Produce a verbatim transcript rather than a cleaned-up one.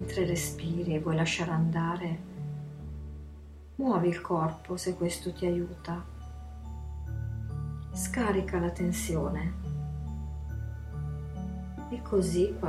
Mentre respiri e vuoi lasciare andare, muovi il corpo se questo ti aiuta. Scarica la tensione e così